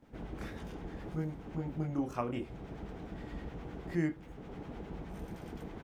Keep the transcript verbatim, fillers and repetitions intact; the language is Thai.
มึงมึงมึงดูเขาดิคือ